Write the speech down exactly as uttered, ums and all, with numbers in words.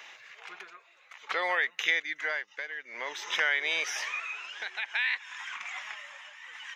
Don't worry, kid, you drive better than most Chinese.